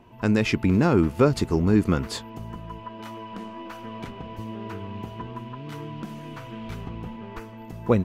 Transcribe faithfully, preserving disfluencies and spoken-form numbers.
and there should be no vertical movement. When